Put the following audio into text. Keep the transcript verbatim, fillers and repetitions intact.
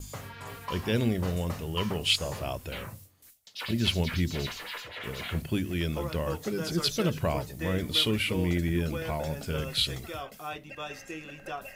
Like, they don't even want the liberal stuff out there. They just want people you know, completely in the dark. But it's it's been a problem, right? The social media and politics and